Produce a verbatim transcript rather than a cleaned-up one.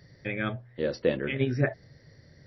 him. Yeah, standard. And he's